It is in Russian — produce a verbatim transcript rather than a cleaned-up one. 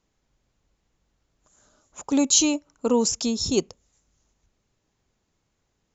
включи русский хит